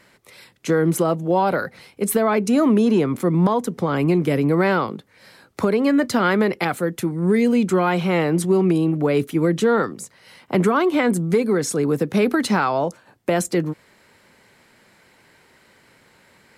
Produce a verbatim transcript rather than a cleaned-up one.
Germs love water. It's their ideal medium for multiplying and getting around. Putting in the time and effort to really dry hands will mean way fewer germs. And drying hands vigorously with a paper towel, best in